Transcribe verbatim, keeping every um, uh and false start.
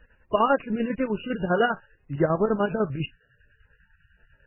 पाच मिनिटे उशीर झाला यावर माझा विष